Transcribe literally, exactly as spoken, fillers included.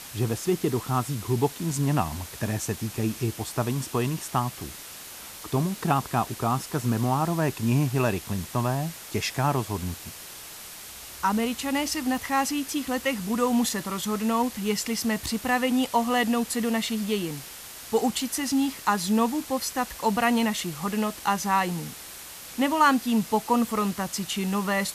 že ve světě dochází k hlubokým změnám, které se týkají i postavení Spojených států. K tomu krátká ukázka z memoárové knihy Hillary Clintonové Těžká rozhodnutí. Američané se v nadcházejících letech budou muset rozhodnout, jestli jsme připraveni ohlédnout se do našich dějin, poučit se z nich a znovu povstat k obraně našich hodnot a zájmů. Nevolám tím po konfrontaci či nové